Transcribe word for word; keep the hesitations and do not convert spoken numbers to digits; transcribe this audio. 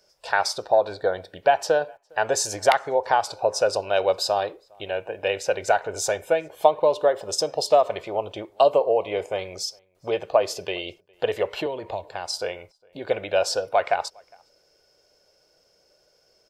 Castopod is going to be better. And this is exactly what Castopod says on their website. You know, they've said exactly the same thing. Funkwell's great for the simple stuff, and if you want to do other audio things, we're the place to be. But if you're purely podcasting, you're going to be best served by Cast.